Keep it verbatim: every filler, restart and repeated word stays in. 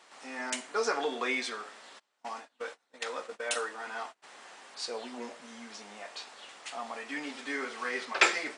And it does have a little laser on it, but I think I let the battery run out, so we won't be using it. Um, what I do need to do is raise my table.